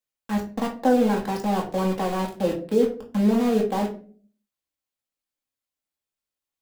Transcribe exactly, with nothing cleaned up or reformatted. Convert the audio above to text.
Es tracta d'una casa de planta baixa i pis amb un habitatge